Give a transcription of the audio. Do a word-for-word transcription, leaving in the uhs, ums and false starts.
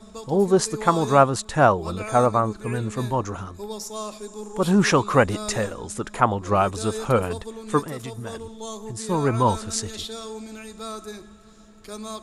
All this the camel drivers tell when the caravans come in from Bodrahan. But who shall credit tales that camel drivers have heard from aged men in so remote a city?